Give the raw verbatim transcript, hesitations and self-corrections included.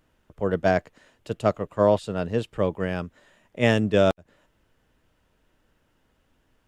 reported back to Tucker Carlson on his program. And uh,